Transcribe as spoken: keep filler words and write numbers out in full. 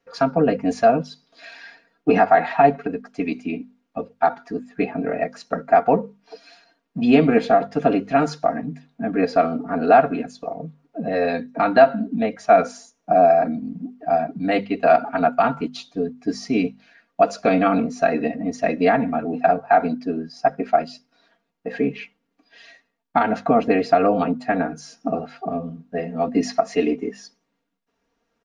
example, like in sales, we have a high productivity of up to three hundred x per couple. The embryos are totally transparent. Embryos are and larvae as well, uh, and that makes us um, uh, make it a, an advantage to to see what's going on inside the inside the animal without having to sacrifice the fish. And of course, there is a low maintenance of, of, the, of these facilities.